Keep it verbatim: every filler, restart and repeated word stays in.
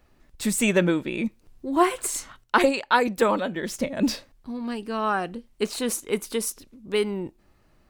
to see the movie. What? I I don't understand. Oh my god. It's just it's just been